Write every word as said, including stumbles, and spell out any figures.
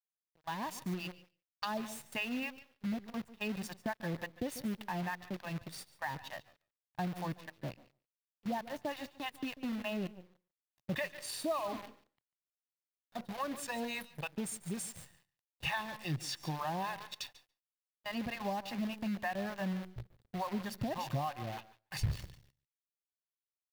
last week, I saved Nicolas Cage as a sucker, but this week I am actually going to scratch it, unfortunately. Yeah, this I just can't see it being made. Okay, so, that's one save, but this, this cat is scratched. Anybody watching anything better than what we just pitched? Oh, God, yeah.